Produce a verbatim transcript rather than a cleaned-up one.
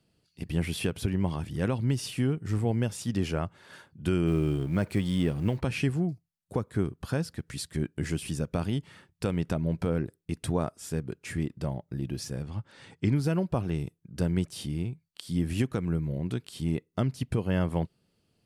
Eh bien, je suis absolument ravi. Alors, messieurs, je vous remercie déjà de m'accueillir, non pas chez vous, quoique presque, puisque je suis à Paris, Tom est à Montpellier et toi, Seb, tu es dans les Deux-Sèvres. Et nous allons parler d'un métier qui est vieux comme le monde, qui est un petit peu réinventé